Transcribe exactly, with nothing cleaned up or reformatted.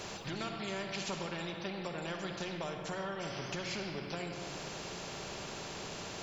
Do not be anxious about anything, but in everything by prayer and petition with thanks.